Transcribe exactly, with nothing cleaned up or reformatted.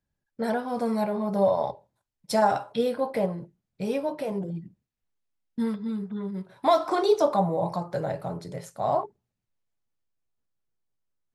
なるほどなるほど。じゃあ、英語圏、英語圏で、うんうんうんうん。まあ、国とかも分かってない感じですか？